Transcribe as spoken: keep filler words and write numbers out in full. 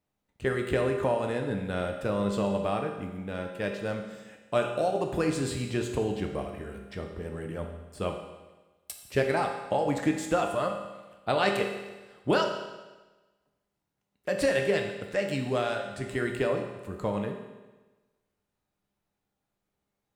Kerry Kelly calling in and uh, telling us all about it. You can uh, catch them at all the places he just told you about here at Junk Band Radio. So check it out. Always good stuff, huh? I like it. Well, that's it. Again, thank you uh, to Kerry Kelly for calling in.